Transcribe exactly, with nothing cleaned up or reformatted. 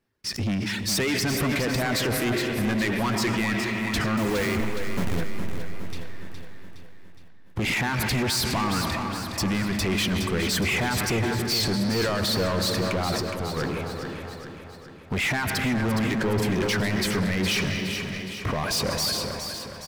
He saves them from catastrophe, and then they once again turn away from him. We have to respond to the invitation of grace. We have to submit ourselves to God's authority. We have to be willing to go through the transformation process.